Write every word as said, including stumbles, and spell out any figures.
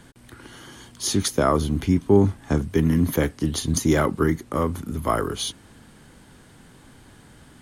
six thousand people have been infected since the outbreak of the virus.